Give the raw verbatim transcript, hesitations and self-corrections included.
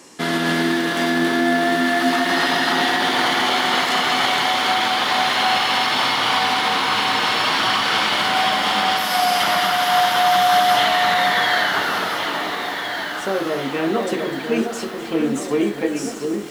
So there you go, not a complete clean sweep, it's